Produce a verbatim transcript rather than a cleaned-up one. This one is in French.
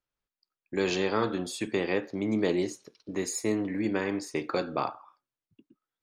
Le gérant d'une supérette minimaliste dessine lui-même ses codes barres.